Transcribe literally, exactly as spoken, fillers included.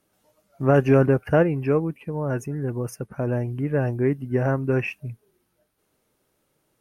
و جالبتر اینجا بود که ما از این لباس پلنگی رنگای دیگه هم داشتیم